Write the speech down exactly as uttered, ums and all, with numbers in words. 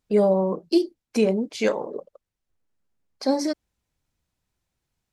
有一点久了，